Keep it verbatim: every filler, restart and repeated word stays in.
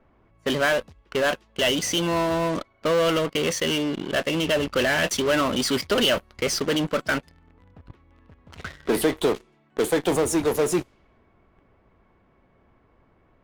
se les va a quedar clarísimo todo lo que es el, la técnica del collage y bueno, y su historia, que es súper importante. Perfecto, perfecto Francisco, Francisco.